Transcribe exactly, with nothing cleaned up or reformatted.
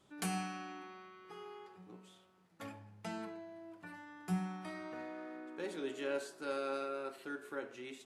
Oops. It's basically just uh, third fret G